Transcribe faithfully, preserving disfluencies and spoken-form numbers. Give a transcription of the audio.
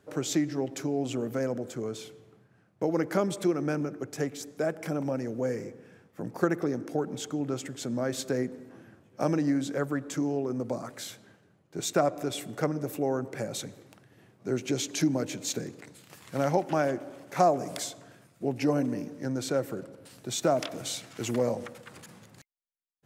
procedural tools are available to us. But when it comes to an amendment that takes that kind of money away from critically important school districts in my state, I'm going to use every tool in the box to stop this from coming to the floor and passing. There's just too much at stake. And I hope my colleagues will join me in this effort to stop this as well.